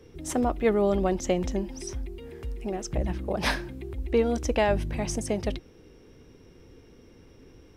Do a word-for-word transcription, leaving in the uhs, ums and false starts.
Sum up your role in one sentence. I think that's quite a difficult one. Be able to give person-centred